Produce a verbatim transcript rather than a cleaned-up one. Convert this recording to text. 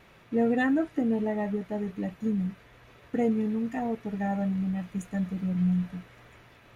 Logrando obtener la Gaviota de Platino, premio nunca otorgado a ningún artista anteriormente.